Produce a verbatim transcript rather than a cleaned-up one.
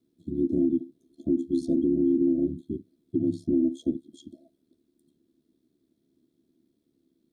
do niedoli, w końcu z zadumu jednoręki i westchnął na wszelki przypadek.